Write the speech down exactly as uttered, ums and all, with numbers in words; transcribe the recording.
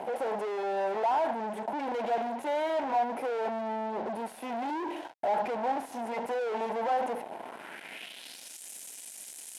de là, donc du coup l'inégalité, manque euh, de suivi, alors que bon, s'ils étaient, les devoirs étaient